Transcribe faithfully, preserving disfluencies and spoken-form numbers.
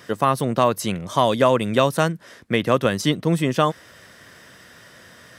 发送到井号一零一三，每条短信通讯商